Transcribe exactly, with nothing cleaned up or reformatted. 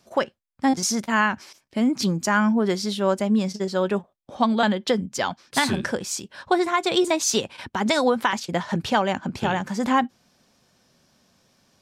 会，那只是他可能紧张，或者是说在面试的时候就慌乱了阵脚，但很可惜，或是他就一直在写，把这个文法写得很漂亮很漂亮，嗯、可是他